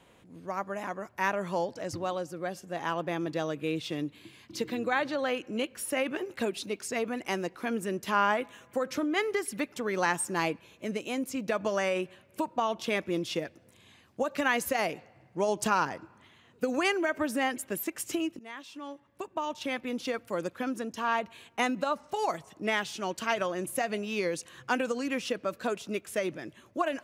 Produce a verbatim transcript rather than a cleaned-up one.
Robert Adderholt, as well as the rest of the Alabama delegation, to congratulate Nick Saban, Coach Nick Saban, and the Crimson Tide for a tremendous victory last night in the N C double A football championship. What can I say? Roll Tide. The win represents the sixteenth National Football Championship for the Crimson Tide and the fourth national title in seven years under the leadership of Coach Nick Saban. What an